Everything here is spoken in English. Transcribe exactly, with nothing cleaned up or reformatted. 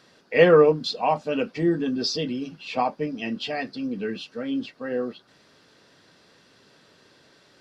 Arabs often appeared in the city, shopping and chanting their strange prayers.